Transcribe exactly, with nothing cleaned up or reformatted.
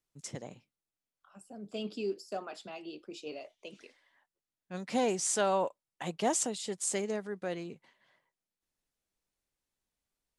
today. Awesome. Thank you so much, Maggie. Appreciate it. Thank you. Okay. So I guess I should say to everybody,